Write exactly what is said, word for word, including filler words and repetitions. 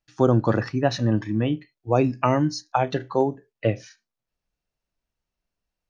fueron corregidas en el remake Wild Arms Alter Code F.